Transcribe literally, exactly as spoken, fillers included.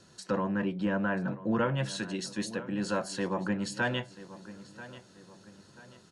сторон на региональном уровне в содействии стабилизации в Афганистане